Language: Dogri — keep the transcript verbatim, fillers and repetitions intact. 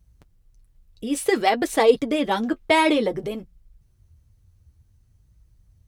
इस वैबसाइट दे रंग भैड़े लगदे न।